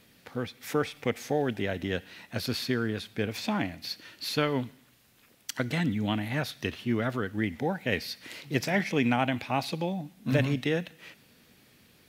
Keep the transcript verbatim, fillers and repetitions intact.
first put forward the idea as a serious bit of science. So again, you want to ask, did Hugh Everett read Borges? It's actually not impossible that mm-hmm. he did.